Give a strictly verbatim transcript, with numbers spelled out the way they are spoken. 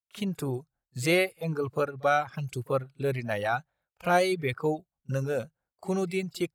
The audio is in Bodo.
खिन्थु जे एंगोलफोर बा हान्थुफोर लोरिनाया फ्राय बेखौ नोङो खुनुदिन थिक